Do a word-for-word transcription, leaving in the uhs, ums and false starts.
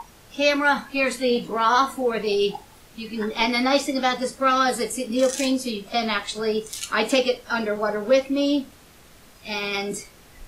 camera. Here's the bra for the, you can, and the nice thing about this bra is it's neoprene, so you can actually, I take it underwater with me, and